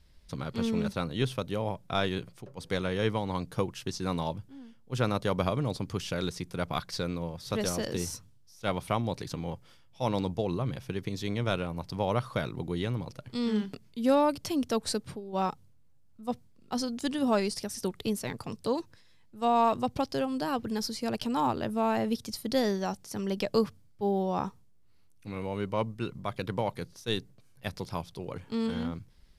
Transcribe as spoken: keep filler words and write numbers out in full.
som är personliga mm. tränare. Just för att jag är ju fotbollsspelare. Jag är van att ha en coach vid sidan av. Mm. Och känner att jag behöver någon som pushar eller sitter där på axeln. Och så att Precis. jag alltid strävar framåt liksom, och har någon att bolla med. För det finns ju ingen värre än att vara själv och gå igenom allt det här. Mm. Jag tänkte också på... Vad, alltså, för du har ju ett ganska stort Instagram-konto. Vad, vad pratar du om där på dina sociala kanaler? Vad är viktigt för dig att liksom, lägga upp? Och... Men om vi bara backar tillbaka, säg ett och ett halvt år. Mm. Eh,